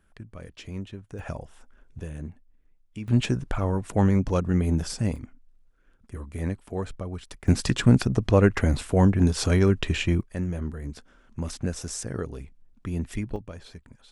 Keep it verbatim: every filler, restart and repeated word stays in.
by a change of the health, then, even should the power of forming blood remain the same, the organic force by which the constituents of the blood are transformed into cellular tissue and membranes must necessarily be enfeebled by sickness.